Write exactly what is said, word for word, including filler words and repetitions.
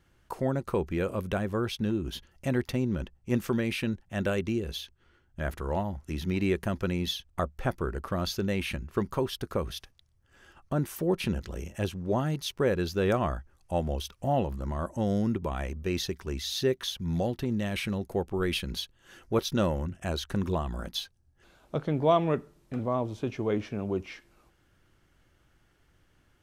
cornucopia of diverse news, entertainment, information, and ideas. After all, these media companies are peppered across the nation from coast to coast. Unfortunately, as widespread as they are, almost all of them are owned by basically six multinational corporations, what's known as conglomerates. A conglomerate involves a situation in which